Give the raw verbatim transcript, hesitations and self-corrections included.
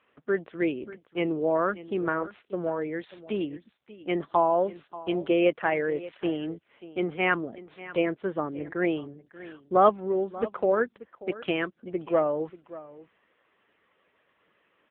shepherds read. In war he mounts the warrior's steed. In halls, in gay attire is seen. In hamlets, dances on the green. Love rules the court, the camp, the grove.